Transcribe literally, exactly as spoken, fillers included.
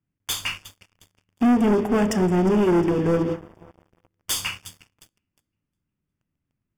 Mji mkuu wa Tanzania ni Dodoma.